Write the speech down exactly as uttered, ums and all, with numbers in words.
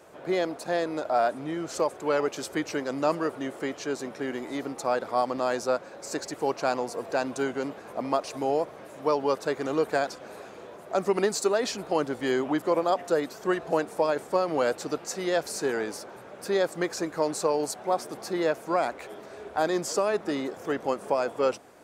P M ten uh, new software which is featuring a number of new features including Eventide Harmonizer, sixty-four channels of Dan Dugan and much more. Well worth taking a look at. And from an installation point of view, we've got an update three point five firmware to the T F series. T F mixing consoles plus the T F rack. And inside the three point five version